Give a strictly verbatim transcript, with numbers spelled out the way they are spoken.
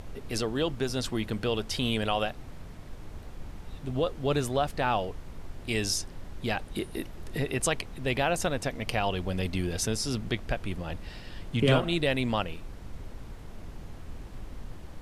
is a real business where you can build a team and all that. What what is left out is, yeah, it, it, it's like they got us on a technicality when they do this. And this is a big pet peeve of mine. You yeah. don't need any money.